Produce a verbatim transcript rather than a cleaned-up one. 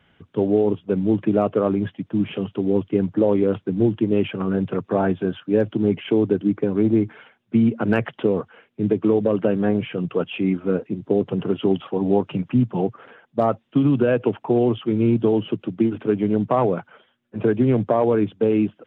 towards the multilateral institutions, towards the employers, the multinational enterprises. We have to make sure that we can really be an actor in the global dimension to achieve uh, important results for working people. But to do that, of course, we need also to build trade union power. And trade union power is based